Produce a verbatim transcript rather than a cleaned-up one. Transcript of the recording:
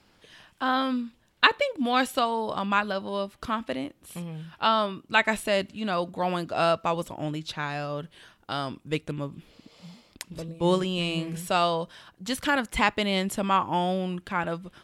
Um, I think more so on my level of confidence. Mm-hmm. Um, like I said, you know, growing up, I was the only child, um, victim of bullying. bullying. Mm-hmm. So just kind of tapping into my own kind of